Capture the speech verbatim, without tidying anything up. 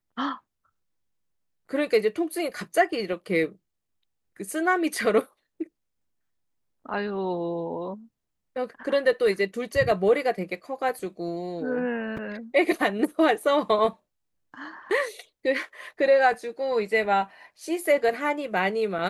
그러니까 이제 통증이 갑자기 이렇게 그 쓰나미처럼 아유. 어 그런데 또 이제 둘째가 머리가 되게 커 가지고 네. 애가 안 나와서 그 그래 가지고 이제 막 시색을 하니 마니 막